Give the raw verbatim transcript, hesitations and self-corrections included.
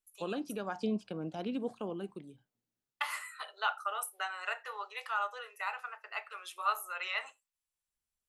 والله أنتِ جوعتيني أنتِ كمان، تعالي لي بكرة والله كُليها. لأ خلاص، ده أنا هارتّب وآجي لِك على طول، أنتِ عارفة أنا في الأكل مش باهزر يعني.